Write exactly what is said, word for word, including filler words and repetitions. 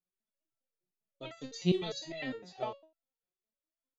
But Fatima's hands helped.